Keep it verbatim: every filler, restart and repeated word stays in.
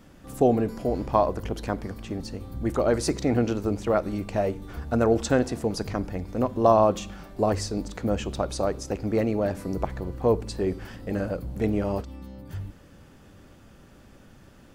form an important part of the club's camping opportunity. We've got over sixteen hundred of them throughout the U K, and they're alternative forms of camping. They're not large, licensed, commercial type sites. They can be anywhere from the back of a pub to in a vineyard.